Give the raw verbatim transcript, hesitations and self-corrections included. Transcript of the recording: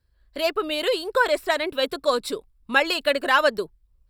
రేపు మీరు ఇంకో రెస్టారెంట్ వెతుక్కోవచ్చు, మళ్ళీ ఇక్కడికి రావద్దు.